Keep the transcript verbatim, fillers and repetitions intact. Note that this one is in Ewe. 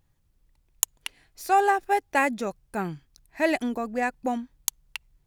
Sɔ la ƒe ta dzɔ kãŋ hele ŋgɔgbea kpɔm.